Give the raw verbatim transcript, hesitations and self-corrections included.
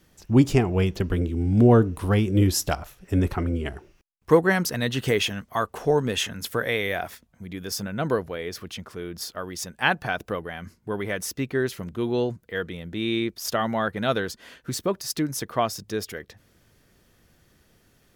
We can't wait to bring you more great new stuff in the coming year. Programs and education are core missions for A A F. We do this in a number of ways, which includes our recent AdPath program, where we had speakers from Google, Airbnb, StarMark, and others who spoke to students across the district.